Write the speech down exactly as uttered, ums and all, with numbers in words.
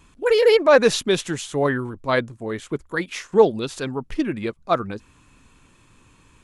"What do you mean by this, Mister Sawyer?" replied the voice, with great shrillness and rapidity of utterance.